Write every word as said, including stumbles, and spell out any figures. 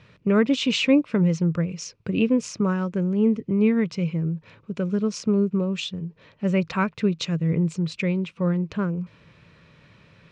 Nor did she shrink from his embrace, but even smiled and leaned nearer to him with a little smooth motion as they talked to each other in some strange foreign tongue.